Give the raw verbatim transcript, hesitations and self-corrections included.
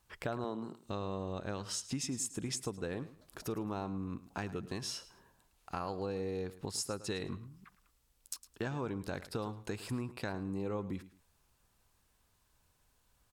Canon uh, E O S tisíctristo D, ktorú mám aj dodnes, ale v podstate ja hovorím takto, technika nerobí